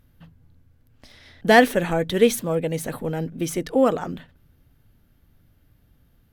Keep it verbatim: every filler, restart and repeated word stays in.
Därför har turismorganisationen Visit Åland